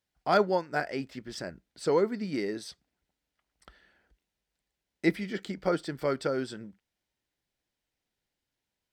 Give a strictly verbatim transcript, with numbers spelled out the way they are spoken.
I want that eighty percent. So over the years, if you just keep posting photos and